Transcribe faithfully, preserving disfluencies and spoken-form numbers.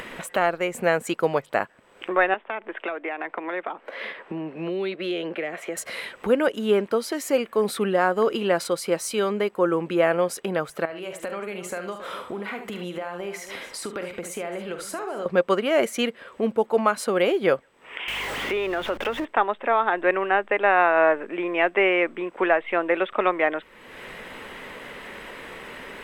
Buenas tardes, Nancy, ¿cómo está? Buenas tardes, Claudiana, ¿cómo le va? Muy bien, gracias. Bueno, y entonces el Consulado y la Asociación de Colombianos en Australia están organizando unas actividades súper especiales los sábados. ¿Me podría decir un poco más sobre ello? Sí, nosotros estamos trabajando en una de las líneas de vinculación de los colombianos